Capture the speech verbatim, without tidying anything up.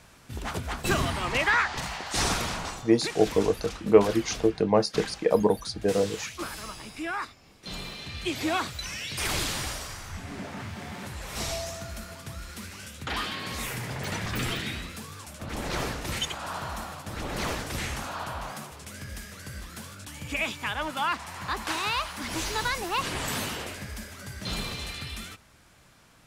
Весь около так говорит, что ты мастерски оброк собираешь.